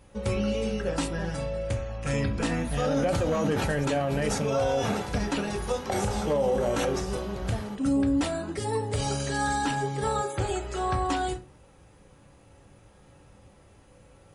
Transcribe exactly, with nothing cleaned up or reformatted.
And I've got the welder turned down nice and low, slow that is.